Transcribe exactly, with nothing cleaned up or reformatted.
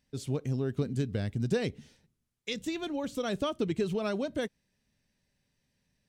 This is what Hillary Clinton did back in the day. It's even worse than I thought, though, because when I went back